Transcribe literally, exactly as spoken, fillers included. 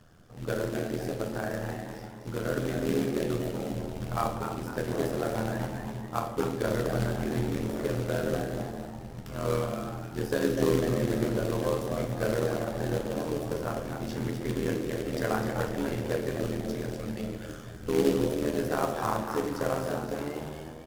गरड़ विधि से बताया है। गरड़ विधि है दोस्तों, आपको किस तरीके से लगाना है। आपको गरड़ बना के इसके अंदर जैसे जो मैंने वीडियो डाला होगा उसमें गरड़ बनाते जाते हैं, उसके साथ पीछे मिट्टी भी चढ़ाने पड़ती है, कहते हैं तो उसमें जैसे आप हाथ से भी चढ़ा सकते हैं